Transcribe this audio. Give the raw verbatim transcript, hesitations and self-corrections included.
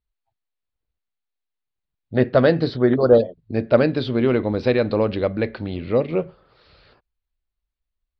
Nettamente superiore, nettamente superiore come serie antologica a Black Mirror.